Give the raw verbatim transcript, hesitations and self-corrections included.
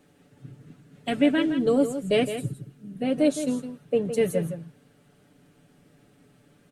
Everyone knows best where the shoe pinches him.